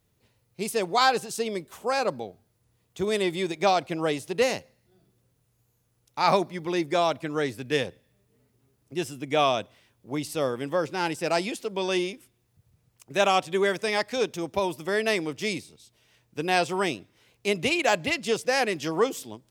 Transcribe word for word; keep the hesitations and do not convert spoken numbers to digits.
He said, why does it seem incredible to any of you that God can raise the dead? I hope you believe God can raise the dead. This is the God we serve. In verse nine, he said, I used to believe that I ought to do everything I could to oppose the very name of Jesus, the Nazarene. Indeed, I did just that in Jerusalem,